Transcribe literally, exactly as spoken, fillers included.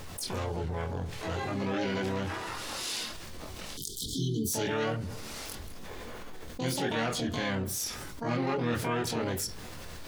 Terrible problem. But I'm gonna read it anyway. Eating cigarette. Mister Gotcha Pants. One wouldn't refer to an ex-